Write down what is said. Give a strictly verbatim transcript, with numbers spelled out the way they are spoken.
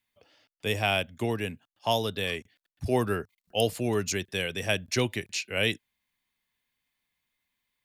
They had Gordon, Holiday, Porter, all forwards right there. They had Jokic, right?